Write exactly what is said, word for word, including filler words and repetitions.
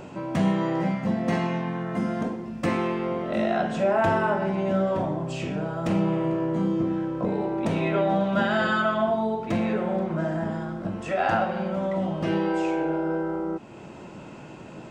Yeah, I drive your truck. Hope you don't mind, I hope you don't mind. I drive your